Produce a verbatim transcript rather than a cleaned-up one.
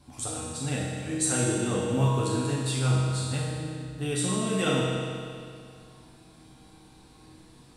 補佐なんですね。サイドでは思惑が全然違うんですね。でその上であの